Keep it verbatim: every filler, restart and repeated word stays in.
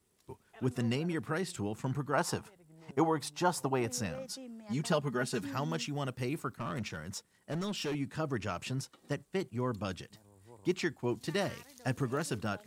with the Name Your Price tool from Progressive. It works just the way it sounds. You tell Progressive how much you want to pay for car insurance, and they'll show you coverage options that fit your budget. Get your quote today at progressive dot